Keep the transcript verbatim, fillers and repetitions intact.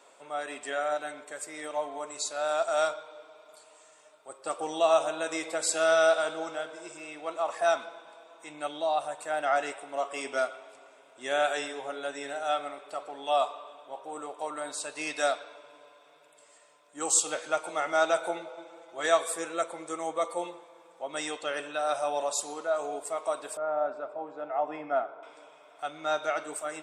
رجالا كثيرا ونساء واتقوا الله الذي تساءلون به والأرحام إن الله كان عليكم رقيبا يا أيها الذين آمنوا اتقوا الله وقولوا قولا سديدا يصلح لكم أعمالكم ويغفر لكم ذنوبكم ومن يطع الله ورسوله فقد فاز فوزا عظيما أما بعد فإن